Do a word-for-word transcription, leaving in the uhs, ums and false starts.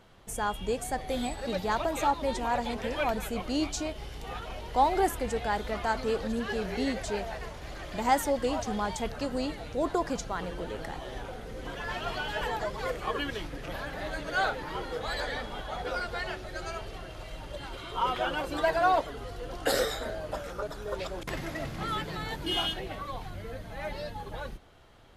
साफ देख सकते हैं कि ज्ञापन सौंपने जा रहे थे और इसी बीच कांग्रेस के जो कार्यकर्ता थे उन्हीं के बीच बहस हो गई, झुमा झटकी हुई फोटो खिंचवाने को लेकर।